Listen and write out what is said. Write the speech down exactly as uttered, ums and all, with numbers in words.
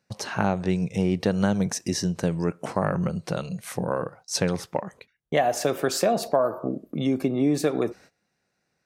having a Dynamics isn't a requirement then for SalesSpark? Yeah, so for SalesSpark, you can use it with